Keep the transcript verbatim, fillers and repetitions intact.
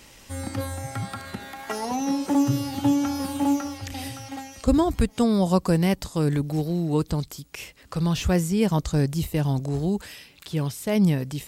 Comment peut-on reconnaître le gourou authentique ? Comment choisir entre différents gourous qui enseignent différentes